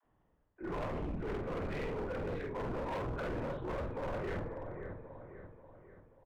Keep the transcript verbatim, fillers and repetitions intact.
Lo ha vinto il torneo per la seconda volta nella sua storia.